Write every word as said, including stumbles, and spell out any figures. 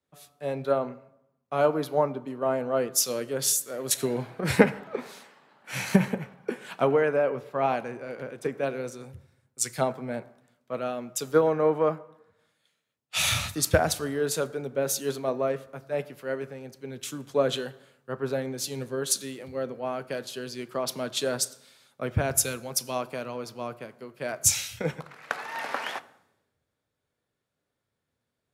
And um, I always wanted to be Ryan Wright, so I guess that was cool. I wear that with pride. I, I, I take that as a, as a compliment. But um, to Villanova, these past four years have been the best years of my life. I thank you for everything. It's been a true pleasure representing this university and wear the Wildcats jersey across my chest. Like Pat said, once a Wildcat, always a Wildcat. Go Cats.